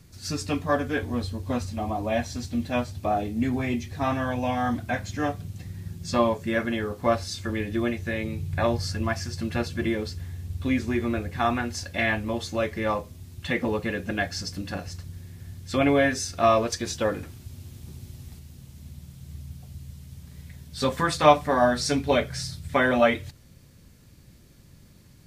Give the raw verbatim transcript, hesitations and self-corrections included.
system part of it was requested on my last system test by New Age Counter Alarm Extra. So if you have any requests for me to do anything else in my system test videos, please leave them in the comments, and most likely I'll take a look at it the next system test. So anyways, uh, let's get started. So first off, for our simplex firelight,